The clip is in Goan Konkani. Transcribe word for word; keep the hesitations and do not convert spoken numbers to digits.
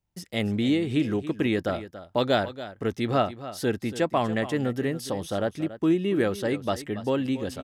एन.बी.ए. ही लोकप्रियता, पगार, प्रतिभा, सर्तीच्या पावंड्याचे नदरेन संवसारांतली पयली वेवसायीक बास्केटबॉल लीग आसा.